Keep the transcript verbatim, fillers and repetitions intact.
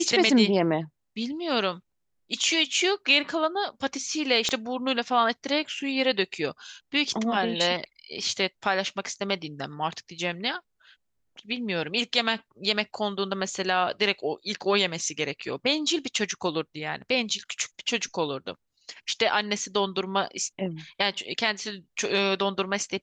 İçmesin istemediği. diye mi? Bilmiyorum. İçiyor içiyor, geri kalanı patisiyle işte burnuyla falan ettirerek suyu yere döküyor. Büyük Aha, ihtimalle değişik. işte paylaşmak istemediğinden mi artık diyeceğim ne? Bilmiyorum. İlk yemek yemek konduğunda mesela direkt o ilk o yemesi gerekiyor. Bencil bir çocuk olurdu yani. Bencil küçük bir çocuk olurdu. İşte annesi dondurma is- Evet. yani ç- kendisi ç- e, dondurma isteyip